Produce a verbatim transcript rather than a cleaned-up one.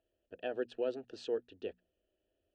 But Everts wasn't the sort to dick.